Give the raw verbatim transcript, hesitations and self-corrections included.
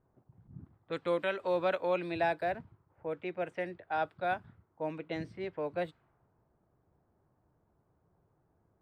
तो total overall मिलाकर forty percent आपका कॉम्पिटेंसी फोकस्ड